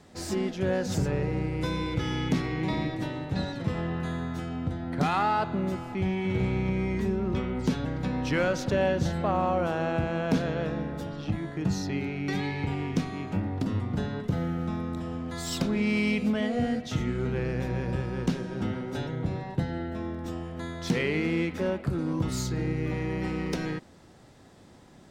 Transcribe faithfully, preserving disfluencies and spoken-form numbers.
Sea dress lake, cotton fields, just as far as you could see. Sweet medjool, take a cool sip.